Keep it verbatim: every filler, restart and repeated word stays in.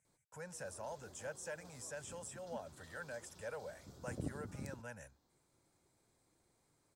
Quince has all the jet-setting essentials you'll want for your next getaway, like European linen,